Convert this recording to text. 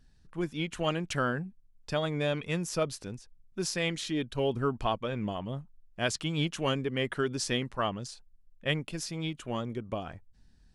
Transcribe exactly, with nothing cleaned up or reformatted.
with each one in turn, telling them in substance the same she had told her papa and mama, asking each one to make her the same promise, and kissing each one goodbye.